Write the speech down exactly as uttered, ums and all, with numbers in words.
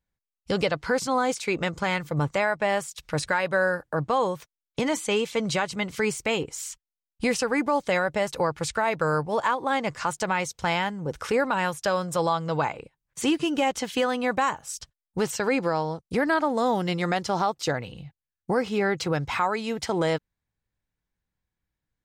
You'll get a personalized treatment plan from a therapist, prescriber, or both in a safe and judgment-free space. Your Cerebral therapist or prescriber will outline a customized plan with clear milestones along the way, so you can get to feeling your best. With Cerebral, you're not alone in your mental health journey. We're here to empower you to live